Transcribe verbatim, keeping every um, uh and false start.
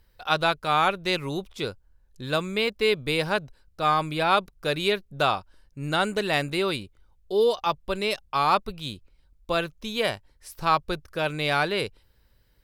अदाकार दे रूप च लम्मे ते बेहद्द कामयाब करियर दा नंद लैंदे होई ओह् अपने आप गी परतियै स्थापत करने आह्‌ले